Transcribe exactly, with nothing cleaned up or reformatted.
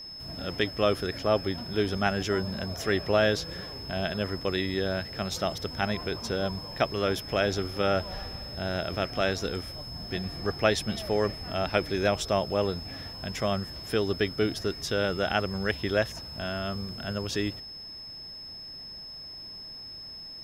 A big blow for the club. We lose a manager and, and three players, uh, and everybody uh, kind of starts to panic. But um, a couple of those players have, uh, uh, have had players that have been replacements for them. Uh, hopefully they'll start well and, and try and fill the big boots that, uh, that Adam and Ricky left. Um, and obviously